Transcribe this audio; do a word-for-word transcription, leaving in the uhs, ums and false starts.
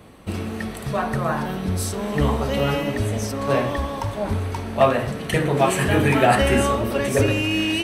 quattro anni. No, quattro anni. tre. Vabbè, il tempo passa più per i gatti, insomma, praticamente.